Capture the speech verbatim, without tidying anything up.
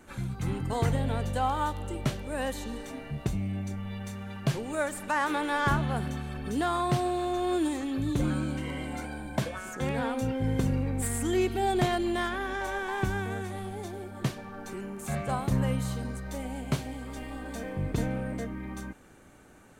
I'm caught in a dark depression, the worst famine I've known in years. And I'm sleeping at night in starvation's bed.